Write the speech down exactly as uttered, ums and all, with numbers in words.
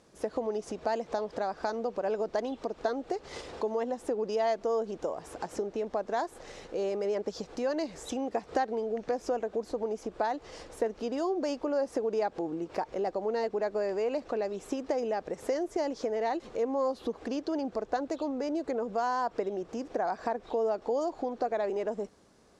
Consejo Municipal estamos trabajando por algo tan importante como es la seguridad de todos y todas. Hace un tiempo atrás, eh, mediante gestiones, sin gastar ningún peso del recurso municipal, se adquirió un vehículo de seguridad pública. En la comuna de Curacao de Vélez, con la visita y la presencia del general, hemos suscrito un importante convenio que nos va a permitir trabajar codo a codo junto a Carabineros de